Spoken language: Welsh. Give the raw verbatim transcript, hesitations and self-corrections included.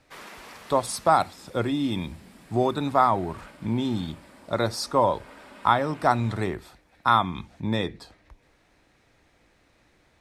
Dosbarth yr un, fod yn fawr, ni, yr ysgol, ail ganrif, am, nid.